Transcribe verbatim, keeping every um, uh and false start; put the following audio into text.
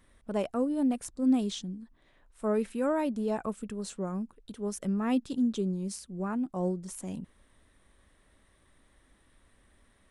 But I owe you an explanation, for if your idea of it was wrong, it was a mighty ingenious one all the same.